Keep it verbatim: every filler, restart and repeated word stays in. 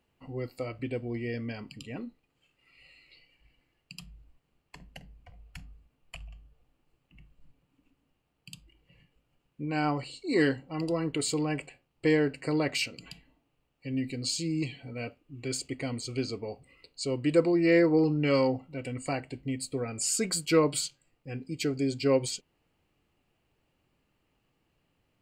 with uh, B W M M again. Now here I'm going to select paired collection, and you can see that this becomes visible. So B W A will know that in fact it needs to run six jobs, and each of these jobs